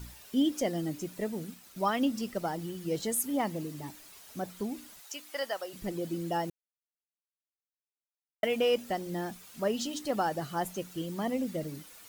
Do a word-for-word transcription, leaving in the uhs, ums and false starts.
ಈ ಚಲನಚಿತ್ರವು ವಾಣಿಜ್ಯಿಕವಾಗಿ ಯಶಸ್ವಿಯಾಗಲಿಲ್ಲ ಮತ್ತು ಚಿತ್ರದ ವೈಫಲ್ಯದಿಂದ ಬರ್ಡೆ ತನ್ನ ವೈಶಿಷ್ಟ್ಯವಾದ ಹಾಸ್ಯಕ್ಕೆ ಮರಳಿದರು.